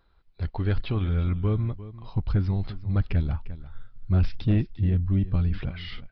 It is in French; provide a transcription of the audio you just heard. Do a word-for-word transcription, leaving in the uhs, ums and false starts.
La couverture de l'album représente Makala, masqué et ébloui par les flashs.